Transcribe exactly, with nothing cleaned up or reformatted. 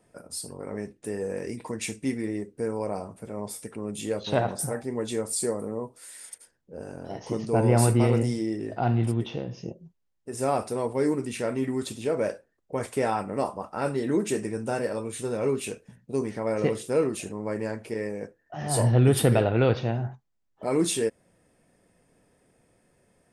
eh, sono veramente inconcepibili per ora, per la nostra tecnologia, per la nostra Certo, anche immaginazione, no? Eh, eh sì, se Quando parliamo si parla di di... anni sì, luce, sì. esatto, no? Poi uno dice anni luce, dice vabbè, qualche anno, no, ma anni luce devi andare alla velocità della luce. Tu mica vai alla Sì, velocità della luce, non vai neanche, non Eh, la so, penso luce è bella che veloce, eh? la luce